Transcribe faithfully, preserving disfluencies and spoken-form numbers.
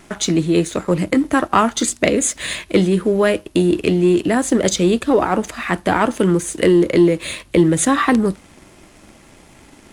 اللي هي يصلحوا لها انتر ارش سبيس، اللي هو اللي لازم اشيكها واعرفها حتى اعرف المس... المساحه المت...